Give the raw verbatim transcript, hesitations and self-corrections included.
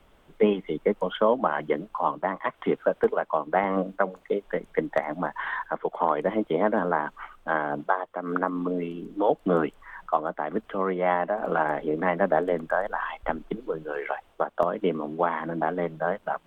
Đây thì cái con số mà vẫn còn đang active, tức là còn đang trong cái, cái tình trạng mà à, phục hồi đó anh chị, đó là à, ba trăm năm mươi mốt người. Còn ở tại Victoria đó là hiện nay nó đã lên tới là hai trăm chín mươi người rồi, và tối đêm hôm qua nó đã lên tới là